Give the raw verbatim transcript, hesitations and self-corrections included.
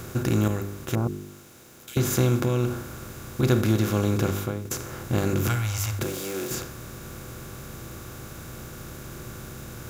in your camera is simple, with a beautiful interface and very easy to use.